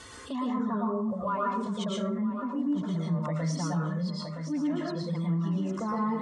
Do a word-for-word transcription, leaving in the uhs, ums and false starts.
And how white and children are weeping him for his sorrows, rejoice with him when he is glad.